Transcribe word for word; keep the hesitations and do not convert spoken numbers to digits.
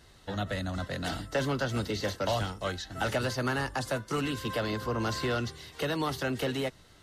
Una pena, una pena. Tens moltes notícies per oh, això. Oh, el cap de setmana ha estat prolífic amb informacions que demostren que el dia...